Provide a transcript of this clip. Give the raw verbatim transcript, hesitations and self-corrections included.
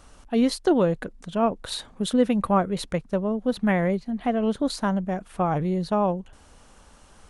I used to work at the docks, was living quite respectable, was married and had a little son about five years old.